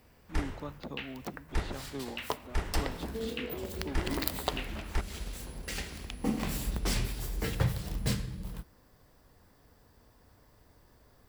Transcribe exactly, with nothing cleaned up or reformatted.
欲观测物体比相对我们的观想系统速度有些慢。